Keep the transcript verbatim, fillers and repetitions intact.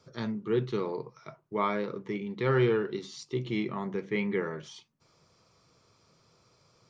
and brittle, while the interior is sticky on the fingers.